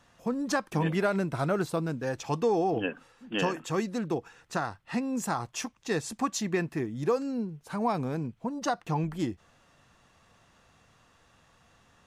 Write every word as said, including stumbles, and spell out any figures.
혼잡 경비라는 네. 단어를 썼는데 저도 네. 네. 저, 저희들도 자 행사, 축제, 스포츠 이벤트 이런 상황은 혼잡 경비